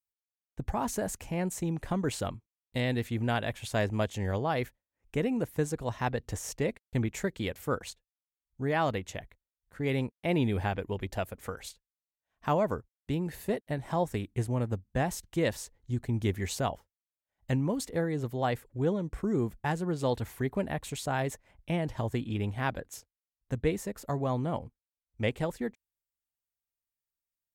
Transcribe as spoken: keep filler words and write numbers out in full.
The process can seem cumbersome, and if you've not exercised much in your life, getting the physical habit to stick can be tricky at first. Reality check. Creating any new habit will be tough at first. However, being fit and healthy is one of the best gifts you can give yourself. And most areas of life will improve as a result of frequent exercise and healthy eating habits. The basics are well known. Make healthier